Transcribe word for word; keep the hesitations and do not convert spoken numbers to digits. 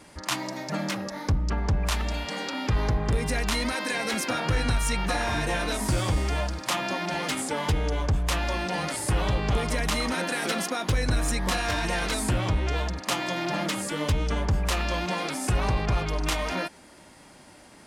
Быть одним отрядом с папой навсегда рядом. Папа мой соу, папа мой соу. Быть одним отрядом с папой навсегда рядом. Папа мой соу, папа мой соу, папа мой.